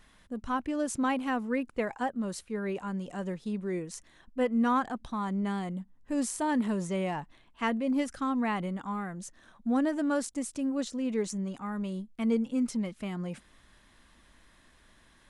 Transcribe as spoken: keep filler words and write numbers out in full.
The populace might have wreaked their utmost fury on the other Hebrews, but not upon Nun, whose son Hosea had been his comrade in arms, one of the most distinguished leaders in the army, and an intimate family.